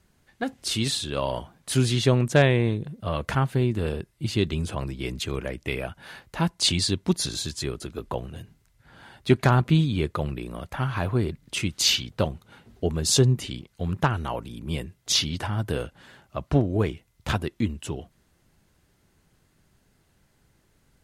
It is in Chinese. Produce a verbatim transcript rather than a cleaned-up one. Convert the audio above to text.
那其实哦，朱基兄在呃咖啡的一些临床的研究来对啊，它其实不只是只有这个功能，就咖啡也功能哦，它还会去启动我们身体、我们大脑里面其他的呃部位它的运作。